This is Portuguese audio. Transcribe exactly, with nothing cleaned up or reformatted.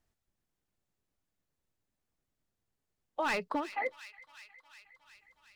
Uai, com certeza.